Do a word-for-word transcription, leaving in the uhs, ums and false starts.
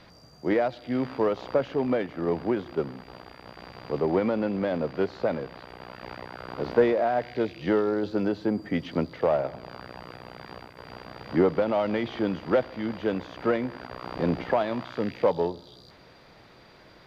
We ask you for a special measure of wisdom for the women and men of this Senate as they act as jurors in this impeachment trial. You have been our nation's refuge and strength in triumphs and troubles.